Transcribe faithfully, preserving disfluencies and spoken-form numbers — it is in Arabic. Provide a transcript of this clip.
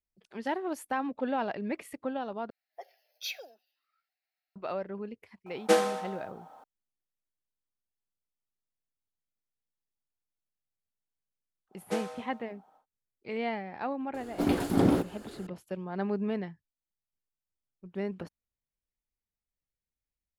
مش عارفة بس طعمه كله على الميكس كله على بعضه. ابقى اوريهولك هتلاقيه طعمه حلو قوي. ازاي في حد؟ يا اول مرة الاقي حد ما بيحبش البسطرمة. انا مدمنة مدمنة بس.